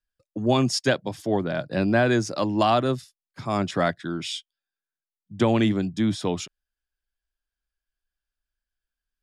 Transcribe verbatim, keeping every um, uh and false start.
one step before that, and that is a lot of contractors don't even do social